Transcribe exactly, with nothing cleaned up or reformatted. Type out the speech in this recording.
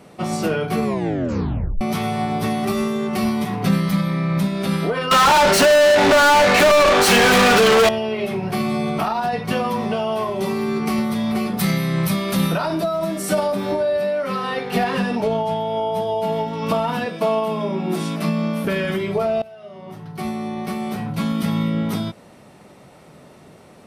Will I turn my coat to the rain? I don't know, but I'm going somewhere I can warm my bones very well.